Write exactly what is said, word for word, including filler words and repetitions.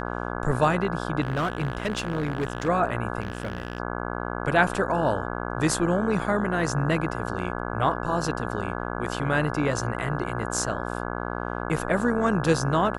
provided he did not intentionally withdraw anything from it. But after all, this would only harmonize negatively, not positively, with humanity as an end in itself. If everyone does not